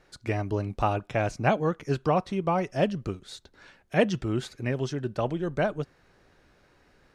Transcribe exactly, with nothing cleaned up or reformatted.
Gambling Podcast Network is brought to you by Edge Boost. Edge Boost enables you to double your bet with